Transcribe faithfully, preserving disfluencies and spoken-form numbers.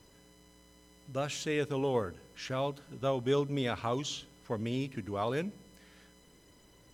Thus saith the Lord, shalt thou build me a house for me to dwell in?